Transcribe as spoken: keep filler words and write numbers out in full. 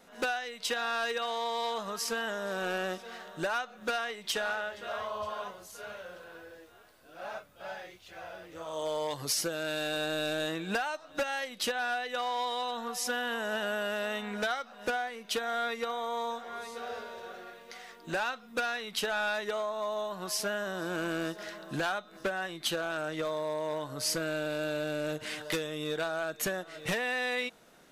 لبیک یا حسین لبیک یا حسین لبیک یا حسین لبیک یا حسین لبیک یا لبیک یا حسین لبیک یا حسین غیرت هی